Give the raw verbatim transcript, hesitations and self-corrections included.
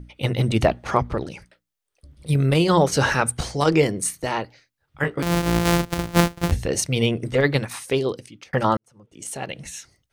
and, and do that properly. You may also have plugins that aren't with this, meaning they're going to fail if you turn on some of these settings.